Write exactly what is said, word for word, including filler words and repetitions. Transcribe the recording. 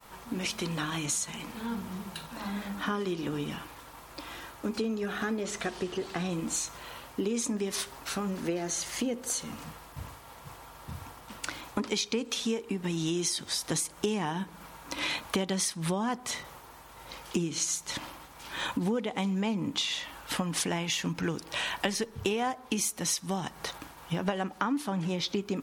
möchte nahe sein. Halleluja. Und in Johannes Kapitel eins lesen wir von Vers vierzehn. Und es steht hier über Jesus, dass er, der das Wort ist, wurde ein Mensch von Fleisch und Blut. Also er ist das Wort. Ja, weil am Anfang hier steht, im